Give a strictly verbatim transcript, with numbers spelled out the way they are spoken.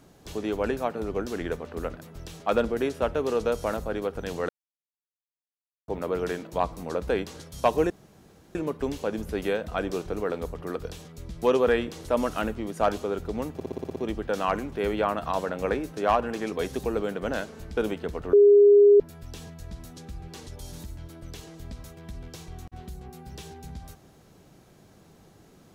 புதிய வழிகாட்டுதல்கள் வெளியிடப்பட்டுள்ளன. அதன்படி சட்டவிரோத பண பரிவர்த்தனை வழங்கும் நபர்களின் வாக்குமூலத்தை பகலில் மட்டும் பதிவு செய்ய அறிவுறுத்தல் வழங்கப்பட்டுள்ளது. ஒருவரை சம்மன் அனுப்பி விசாரிப்பதற்கு முன் குறிப்பிட்ட நாளில் தேவையான ஆவணங்களை தயார் நிலையில் வைத்துக் கொள்ள வேண்டும் என தெரிவிக்கப்பட்டுள்ளது.